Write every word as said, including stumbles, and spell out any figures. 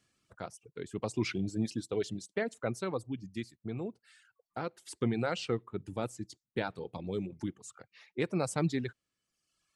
подкасты. То есть вы послушали «Не занесли сто восемьдесят пять», в конце у вас будет десять минут от вспоминашек двадцать пятого, по-моему, выпуска. И это на самом деле